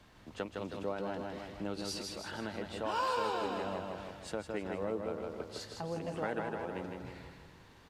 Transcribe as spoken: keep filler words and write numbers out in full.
Jumped onto the dry line, and there was a six-foot hammerhead shark circling, uh, circling her over. It's I incredible. I mean,